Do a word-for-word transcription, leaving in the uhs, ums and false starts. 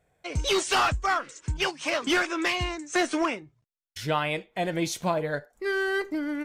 You saw it first! You killed! You're the man! Since when? Giant enemy spider.